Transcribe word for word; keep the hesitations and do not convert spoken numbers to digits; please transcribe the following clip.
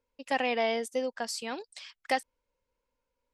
Mi carrera es de educación. Cas-